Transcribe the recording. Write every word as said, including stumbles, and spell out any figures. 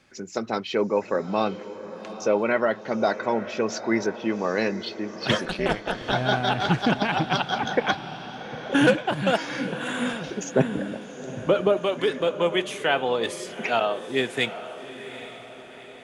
and sometimes she'll go for a month. So whenever I come back home, she'll squeeze a few more in. She, she's a cheater. but, but but but but which travel is uh, you think